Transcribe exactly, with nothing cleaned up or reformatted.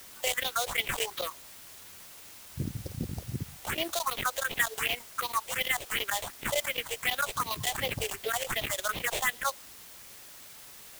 Pegado conjunto. Cinco vosotros también, como piedras vivas, sed edificados como casa espiritual y sacerdocio santo,